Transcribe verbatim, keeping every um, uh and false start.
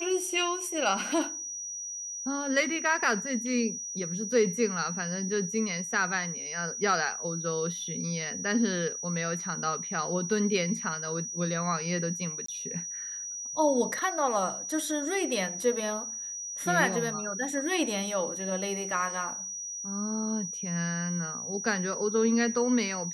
是休息了。啊，Lady Gaga 最近也不是最近了，反正就今年下半年要要来欧洲巡演，但是我没有抢到票，我蹲点抢的，我我连网页都进不去。哦，我看到了，就是瑞典这边，芬兰也有吗？这边没有，但是瑞典有这个 Lady Gaga。啊，天呐，我感觉欧洲应该都没有